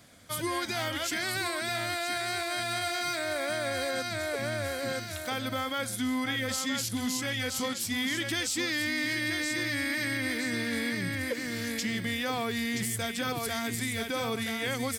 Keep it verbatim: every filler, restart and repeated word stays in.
سودم کرد قلبم از دوری شیش گوشه تو تیر کشید کیمیایی سجب تعزیه داری